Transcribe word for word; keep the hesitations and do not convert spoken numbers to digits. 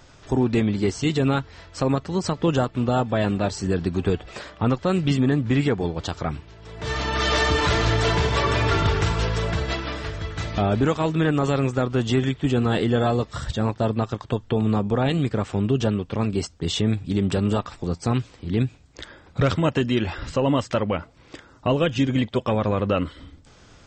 куруу демилгеси жана саламаттыкты сактоо жаатында баяндар сиздерди күтөт. Андыктан биз менен бирге болууга чакырам. Бирок алды менен назарыңыздарды жергиликтүү жана эл аралык жаңылыктардын акыркы топтомуна бурайын. Микрофонду жанында турган кесиптешим Илим Жанузаков узатсам. Илим. Рахмат Эдил, саламатсыздарбы? Алга жергиликтүү кабарлардан.